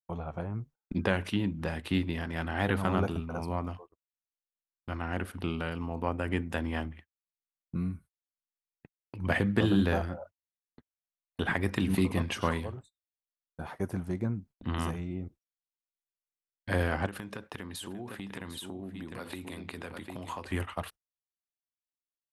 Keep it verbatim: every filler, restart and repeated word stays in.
تدخلها، فاهم؟ ده أكيد، ده أكيد يعني أنا ممكن عارف أنا اقول لك انت لازم الموضوع ده. تدخل. أنا عارف ال- الموضوع ده جدا يعني. امم. بحب طب انت ال- الحاجات ما الفيجن جربتوش شوية. خالص الحاجات الفيجن؟ زي مم. ايه؟ آه، عارف انت التيراميسو، في تيراميسو بيبقى فيجن كده بيكون خطير حرف.